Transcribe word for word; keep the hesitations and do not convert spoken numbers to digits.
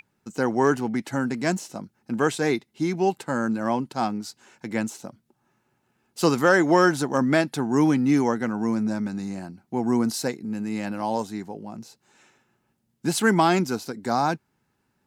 that their words will be turned against them. In verse eight, he will turn their own tongues against them. So the very words that were meant to ruin you are going to ruin them in the end, will ruin Satan in the end and all his evil ones. This reminds us that God